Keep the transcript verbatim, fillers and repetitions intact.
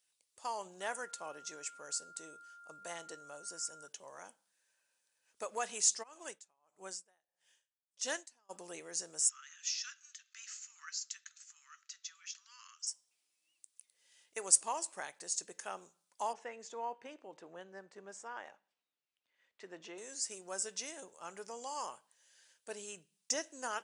Paul never taught a Jewish person to abandon Moses and the Torah. But what he strongly taught was that Gentile believers in Messiah shouldn't be forced to conform to Jewish laws. It was Paul's practice to become all things to all people to win them to Messiah. To the Jews, he was a Jew under the law, but he did not